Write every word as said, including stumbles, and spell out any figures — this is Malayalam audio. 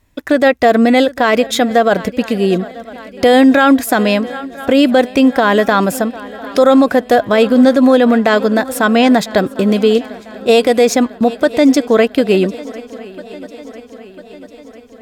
വൽകൃത ടെർമിനൽ കാര്യക്ഷമത വർദ്ധിപ്പിക്കുകയും ടേൺ റൗണ്ട് സമയം, പ്രീ ബർത്തിങ് കാലതാമസം, തുറമുഖത്ത് വൈകുന്നതുമൂലമുണ്ടാകുന്ന സമയനഷ്ടം എന്നിവയിൽ ഏകദേശം മുപ്പത്തഞ്ച് കുറയ്ക്കുകയും